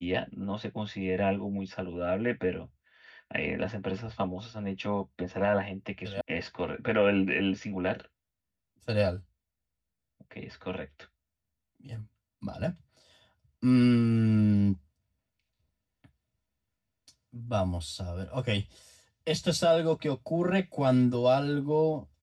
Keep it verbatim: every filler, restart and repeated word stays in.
Ya no se considera algo muy saludable, pero eh, las empresas famosas han hecho pensar a la gente que eso Cereal. es correcto. Pero el, el singular, Cereal. ok, es correcto. Bien, vale. Mm, vamos a ver. Ok. Esto es algo que ocurre cuando algo